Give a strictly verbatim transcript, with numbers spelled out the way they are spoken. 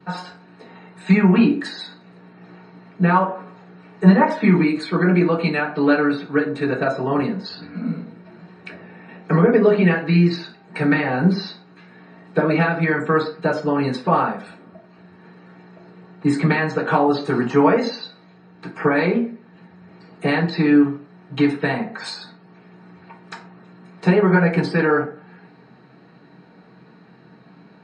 few weeks. Now, in the next few weeks, we're going to be looking at the letters written to the Thessalonians. And we're going to be looking at these commands that we have here in First Thessalonians five. These commands that call us to rejoice, to pray, and to give thanks. Today we're going to consider